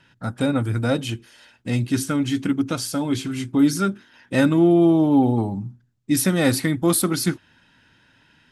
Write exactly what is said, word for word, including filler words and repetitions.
até, na verdade, é em questão de tributação, esse tipo de coisa, é no I C M S, que é o Imposto sobre